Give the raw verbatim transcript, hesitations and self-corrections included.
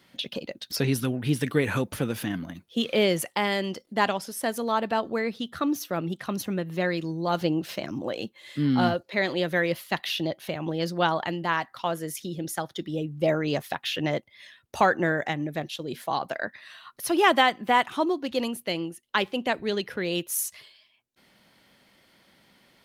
educated. So he's the he's the great hope for the family. He is. And that also says a lot about where he comes from. He comes from a very loving family, mm. uh, apparently a very affectionate family as well. And that causes he himself to be a very affectionate partner and eventually father. So yeah, that that humble beginnings things, I think that really creates